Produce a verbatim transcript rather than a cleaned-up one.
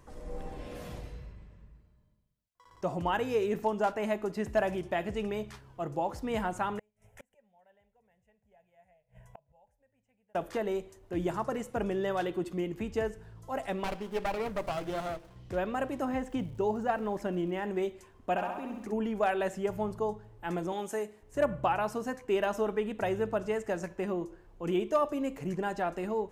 तो हमारे ये ईयरफोन्स आते हैं कुछ इस तरह की पैकेजिंग में और बॉक्स में यहाँ सामने इसके मॉडल नेम को मेंशन किया गया है। अब बॉक्स में पीछे की तरफ चले तो यहाँ पर इस पर मिलने वाले कुछ मेन फीचर्स और एमआरपी के बारे में बताया गया है। तो एमआरपी तो है इसकी दो हज़ार नौ सौ निन्यानवे, पर आप इन ट्रूली वायरलेस ईयरफोन्स को अमेजोन से सिर्फ बारह सौ से तेरह सौ रुपए की प्राइस में परचेज कर सकते हो। और यही तो आप इन्हें खरीदना चाहते हो